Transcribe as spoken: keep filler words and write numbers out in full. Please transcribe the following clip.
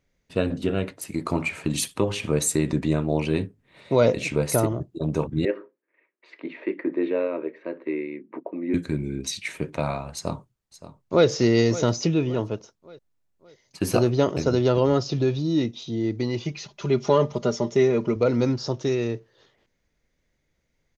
Fait indirect, c'est que quand tu fais du sport, tu vas essayer de bien manger et Ouais, tu vas essayer de carrément. bien dormir. Ce qui fait que déjà, avec ça, t'es beaucoup mieux que si tu fais pas ça. Ça. Ouais, c'est c'est un style de vie en fait. C'est Ça ça. devient ça devient vraiment Exactement. un style de vie et qui est bénéfique sur tous les points pour ta santé euh, globale, même santé.